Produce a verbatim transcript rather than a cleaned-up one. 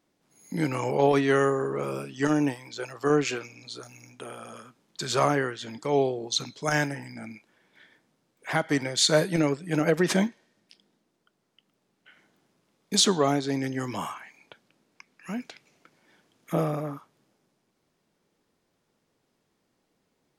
you know, all your uh, yearnings and aversions and uh, desires and goals and planning and happiness, uh, you know, you know, everything is arising in your mind, right? Uh,